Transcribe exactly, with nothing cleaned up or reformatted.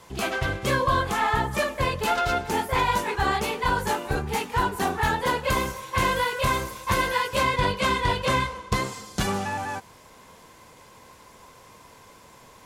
You won't have to fake it, 'cause everybody knows a fruitcake comes around again and again and again, again, again.